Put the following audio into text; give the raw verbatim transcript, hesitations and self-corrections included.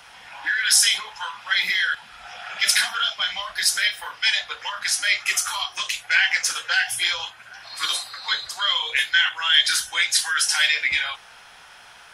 You're going to see Hooper right here. Gets covered up by Marcus Maye for a minute, but Marcus Maye gets caught looking back into the backfield for the quick throw, and Matt Ryan just waits for his tight end to get open.